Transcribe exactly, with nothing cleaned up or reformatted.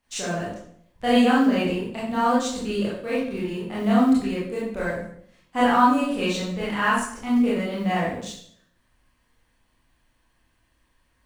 Charlotte, that a young lady, acknowledged to be of great beauty and known to be of good birth, had on the occasion been asked and given in marriage,